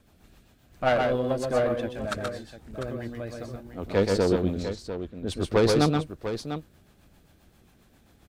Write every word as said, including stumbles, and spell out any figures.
All right, well, let's go ahead and check that out. Go ahead and replace them. Okay, so we can just replacing them. Replacing them.